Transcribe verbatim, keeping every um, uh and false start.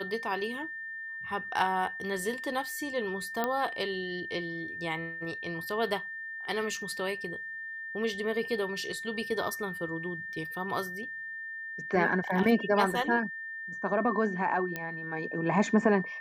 رديت عليها هبقى نزلت نفسي للمستوى ال... ال... يعني المستوى ده انا مش مستواي كده، ومش دماغي كده، ومش اسلوبي كده اصلا في الردود دي. فاهمه قصدي؟ بس انا فاهماكي في طبعا، بس مثل انا مستغربه جوزها قوي، يعني ما يقولهاش مثلا